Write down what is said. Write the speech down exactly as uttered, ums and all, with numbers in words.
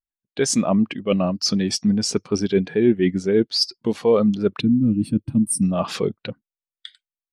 Dessen Amt übernahm zunächst Ministerpräsident Hellwege selbst, bevor im September Richard Tantzen nachfolgte.